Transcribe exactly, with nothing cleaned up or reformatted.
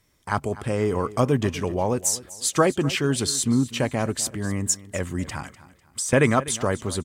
Apple Pay or other digital wallets, Stripe ensures a smooth checkout experience every time. Setting up Stripe was a